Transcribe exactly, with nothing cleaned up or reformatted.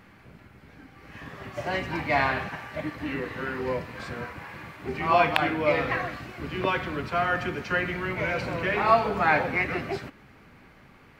Thank you, guys. You are very welcome, sir. Would you oh like to uh, Would you like to retire to the training room and have some cake? Oh my goodness.